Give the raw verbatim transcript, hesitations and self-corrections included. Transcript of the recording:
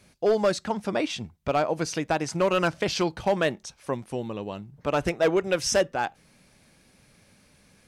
almost confirmation. But I, obviously that is not an official comment from Formula One. But I think they wouldn't have said that